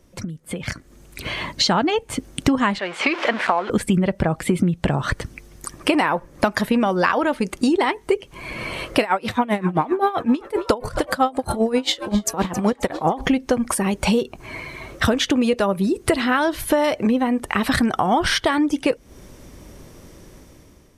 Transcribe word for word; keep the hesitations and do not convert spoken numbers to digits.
mit sich. Jeanette, du hast uns heute einen Fall aus deiner Praxis mitgebracht. Genau, danke vielmals Laura für die Einleitung. Genau, ich hatte eine Mama mit einer Tochter, die gekommen ist, und zwar hat die Mutter angerufen und gesagt, hey, könntest du mir da weiterhelfen? Wir wollen einfach einen anständigen